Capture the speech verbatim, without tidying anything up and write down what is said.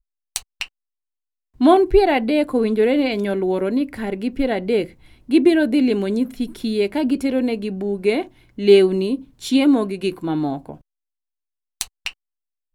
Mon piero adek owinjore ne nyoluoro ni kargi piero adek gibiro dhi limo nyithi kiye ka gitero negi buge, lewni, chiemo gi gik mamoko.